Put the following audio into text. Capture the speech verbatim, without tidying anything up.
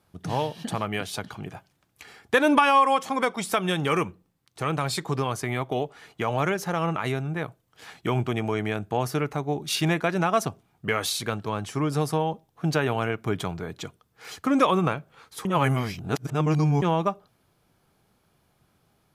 부터 전하며 시작합니다. 때는 바야흐로 천구백구십삼 년 여름. 저는 당시 고등학생이었고 영화를 사랑하는 아이였는데요. 용돈이 모이면 버스를 타고 시내까지 나가서 몇 시간 동안 줄을 서서 혼자 영화를 볼 정도였죠. 그런데 어느 날 소녀가 영화가